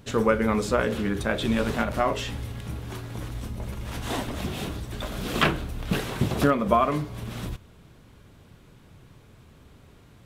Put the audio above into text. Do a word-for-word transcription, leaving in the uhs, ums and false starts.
For webbing on the side, you would attach any other kind of pouch. Here on the bottom,